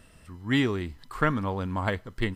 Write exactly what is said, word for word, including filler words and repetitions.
really criminal in my opinion.